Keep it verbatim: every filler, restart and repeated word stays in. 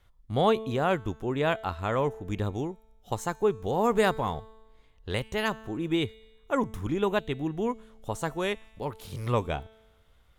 মই ইয়াৰ দুপৰীয়াৰ আহাৰৰ সুবিধাবোৰ সঁচাকৈ বৰ বেয়া পাওঁ। লেতেৰা পৰিৱেশ আৰু ধূলি লগা টেবুলবোৰ সঁচাকৈয়ে বৰ ঘিণ লগা।